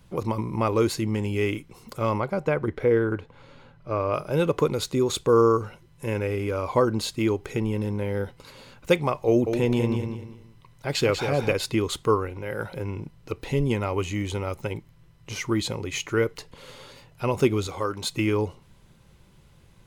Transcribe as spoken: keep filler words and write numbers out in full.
with my, my Losi Mini eight. Um, I got that repaired. Uh, I ended up putting a steel spur and a uh, hardened steel pinion in there. I think my old, old pinion, pinion, actually, actually I've had that steel spur in there, and the pinion I was using, I think, just recently stripped. I don't think it was a hardened steel.